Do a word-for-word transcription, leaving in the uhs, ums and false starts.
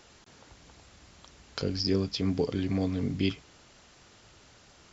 как сделать лимон имбирь